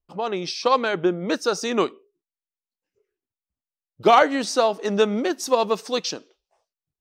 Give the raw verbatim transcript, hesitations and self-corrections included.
Guard yourself in the mitzvah of affliction.